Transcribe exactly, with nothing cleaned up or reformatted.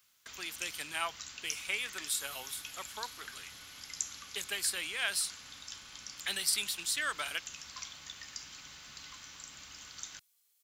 if they can now behave themselves appropriately. If they say yes, and they seem sincere about it,